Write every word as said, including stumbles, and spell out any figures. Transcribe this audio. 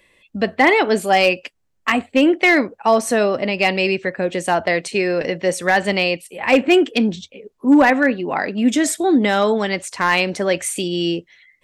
But then it was like, I think they're also, and again, maybe for coaches out there too, if this resonates, I think in whoever you are, you just will know when it's time to like see